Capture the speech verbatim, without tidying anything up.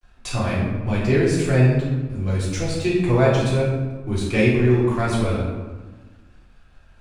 Time, my dearest friend, and most trusted coadjutor, was Gabriel Crasweller.